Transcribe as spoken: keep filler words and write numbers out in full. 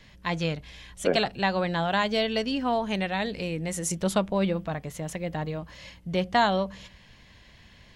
ayer. Así sí. que la, la gobernadora ayer le dijo, general, eh, necesito su apoyo para que sea secretario de Estado.